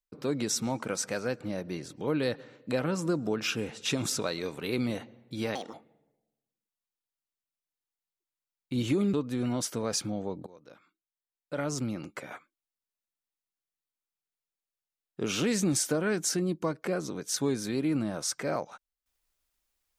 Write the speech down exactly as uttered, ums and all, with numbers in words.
В итоге смог рассказать мне о бейсболе гораздо больше, чем в свое время я ему. Июнь девяносто восьмого года. Разминка. Жизнь старается не показывать свой звериный оскал,